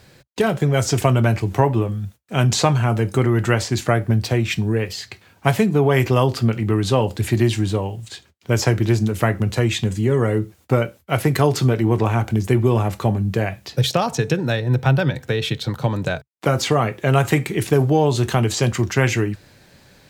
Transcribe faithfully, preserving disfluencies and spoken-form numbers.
Yeah, I think that's the fundamental problem. And somehow they've got to address this fragmentation risk. I think the way it'll ultimately be resolved, if it is resolved, let's hope it isn't the fragmentation of the euro, but I think ultimately what will happen is they will have common debt. They started, didn't they? In the pandemic, they issued some common debt. That's right. And I think if there was a kind of central treasury,